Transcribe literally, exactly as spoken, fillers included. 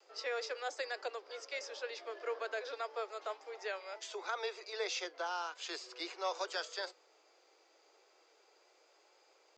Dzisiaj osiemnastej na Konopnickiej słyszeliśmy próbę, także na pewno tam pójdziemy. Słuchamy w ile się da wszystkich, no chociaż często